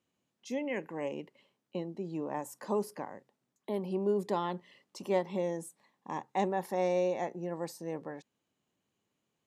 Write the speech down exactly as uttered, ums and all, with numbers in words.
junior grade in the U S Coast Guard. And he moved on to get his uh, M F A at University of British